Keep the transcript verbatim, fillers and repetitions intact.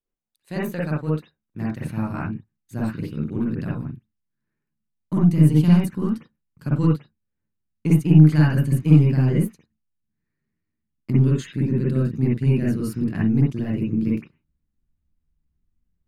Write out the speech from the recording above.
Fenster kaputt, merkt der Fahrer an, sachlich und ohne Bedauern. Und der Sicherheitsgurt? Kaputt. Ist Ihnen klar, dass das illegal ist? Im Rückspiegel bedeutet mir Pegasus mit einem mitleidigen Blick: